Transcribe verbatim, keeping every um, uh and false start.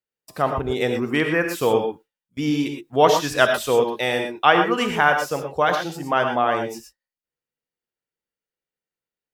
company and reviewed it. So we watched this episode, and I really had some questions in my mind